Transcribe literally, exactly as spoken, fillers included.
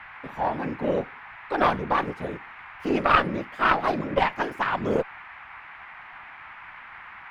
ของมันกูก็นอนอยู่บ้านเฉยๆที่บ้านมีข้าวให้มึงแดกทั้งสามมื้อ